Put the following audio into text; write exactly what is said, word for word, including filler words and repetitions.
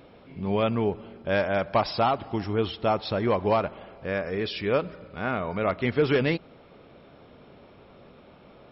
no ano é, passado, cujo resultado saiu agora é, este ano, né? Ou melhor, quem fez o Enem